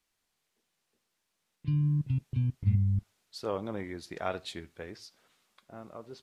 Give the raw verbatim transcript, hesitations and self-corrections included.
So I'm going to use the attitude bass, and I'll just